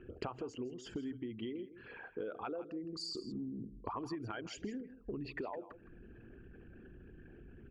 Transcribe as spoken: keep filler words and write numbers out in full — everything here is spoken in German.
toughes Los für die B G. Äh, allerdings äh, haben sie ein Heimspiel und ich glaube,